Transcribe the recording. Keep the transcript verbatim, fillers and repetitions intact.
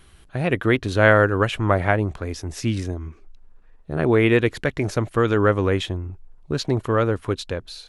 I had a great desire to rush from my hiding place and seize them, and I waited, expecting some further revelation, listening for other footsteps.